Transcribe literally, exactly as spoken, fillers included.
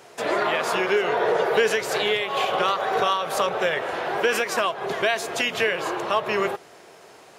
Yes, you do. physics e h dot com something. Physics Help. Best teachers help you with